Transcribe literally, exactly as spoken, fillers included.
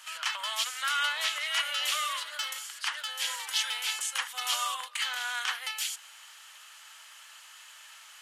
on an island, drinks of all kinds.